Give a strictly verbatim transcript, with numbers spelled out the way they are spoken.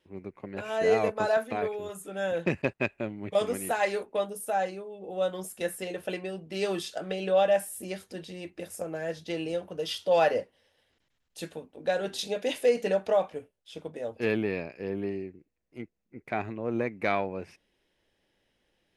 do Ah, ele é comercial com sotaque, né? maravilhoso, né? Muito Quando bonito. saiu, quando saiu o anúncio que ia ser ele, eu falei, meu Deus, a melhor acerto de personagem, de elenco da história. Tipo, o garotinho é perfeito, ele é o próprio Chico Bento. Ele é, ele en- encarnou legal, assim.